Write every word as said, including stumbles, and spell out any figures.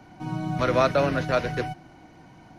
మరి వాతావరణ శాఖ